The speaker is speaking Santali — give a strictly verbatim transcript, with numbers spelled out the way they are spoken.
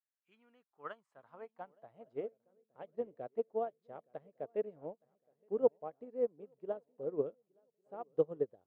ᱤᱧ ᱩᱱᱤ ᱠᱚᱲᱟᱧ ᱥᱟᱨᱦᱟᱣᱮ ᱠᱟᱱ ᱛᱟᱦᱮᱸ ᱡᱮ ᱟᱡᱨᱮᱱ ᱜᱟᱛᱮ ᱠᱚᱣᱟᱜ ᱪᱟᱯ ᱛᱟᱦᱮᱸ ᱠᱟᱛᱮ ᱨᱮᱦᱚᱸ ᱯᱩᱨᱟᱹ ᱯᱟर्टी ᱨᱮ ᱢᱤᱫ ᱜᱤᱞᱟᱥ ᱯᱟᱹᱨᱣᱟᱹ ᱥᱟᱵ ᱫᱚᱦᱚ ᱞᱮᱫᱟ